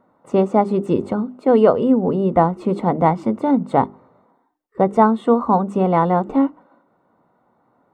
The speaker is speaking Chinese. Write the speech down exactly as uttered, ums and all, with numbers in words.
接下去几周就有意无意的去传达室转转，和张淑红姐聊聊天。